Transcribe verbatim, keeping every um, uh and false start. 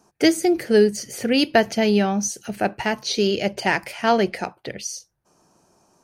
This includes three battalions of Apache attack helicopters.